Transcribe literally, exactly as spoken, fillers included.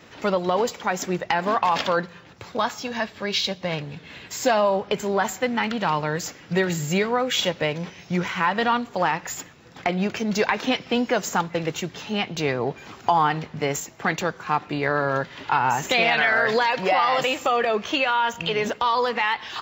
for the lowest price we've ever offered, plus you have free shipping. So it's less than ninety dollars. There's zero shipping. You have it on Flex. And you can do, I can't think of something that you can't do on this printer, copier, uh, scanner, scanner, lab yes. quality photo kiosk. Mm-hmm. It is all of that.